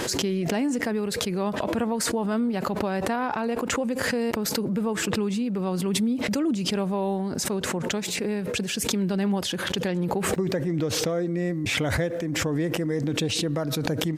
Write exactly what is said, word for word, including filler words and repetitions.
Dla języka białoruskiego operował słowem jako poeta, ale jako człowiek po prostu bywał wśród ludzi, bywał z ludźmi. Do ludzi kierował swoją twórczość, przede wszystkim do najmłodszych czytelników. Był takim dostojnym, szlachetnym człowiekiem, a jednocześnie bardzo takim